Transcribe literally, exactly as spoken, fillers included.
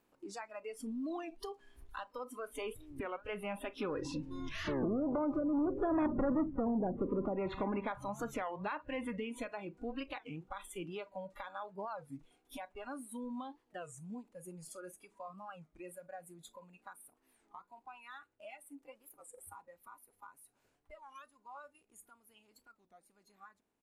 E já agradeço muito a todos vocês pela presença aqui hoje. O Bom Dia Ministro é uma produção da Secretaria de Comunicação Social da Presidência da República em parceria com o Canal Gov, que é apenas uma das muitas emissoras que formam a Empresa Brasil de Comunicação. Acompanhar essa entrevista, você sabe, é fácil, fácil. Pela Rádio Gov, estamos em rede facultativa de rádio